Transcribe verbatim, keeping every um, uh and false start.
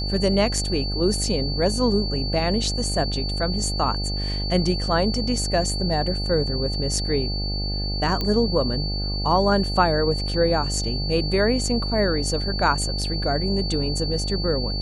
For the next week, Lucien resolutely banished the subject from his thoughts and declined to discuss the matter further with Miss Greeb. That little woman, all on fire with curiosity, made various inquiries of her gossips regarding the doings of Mister Berwin.